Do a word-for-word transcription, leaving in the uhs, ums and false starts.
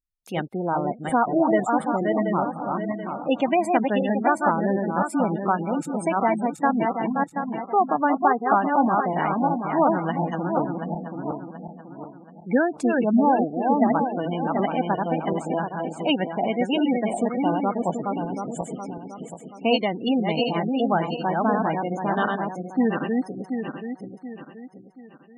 Tian tilalle saa uuden asvaveden halkaa, eikä vessapöydän takaa löydy asianikannesta sekä tammikuun, tuopa vain paikkaan omaperäinen, luonnonläheinen tunne. Gertie ja Moe pitäisivät tälle epärakenteellisella, eivätkä edes ylitä suhtautua positiivisesti. Heidän ilmeikään kuvaisi kai parhaiten sanaa tyrvyys.